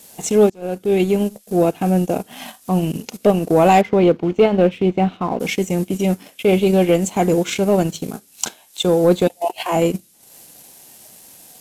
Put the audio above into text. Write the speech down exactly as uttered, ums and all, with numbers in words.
其实我觉得对英国他们的嗯本国来说也不见得是一件好的事情，毕竟这也是一个人才流失的问题嘛。就我觉得还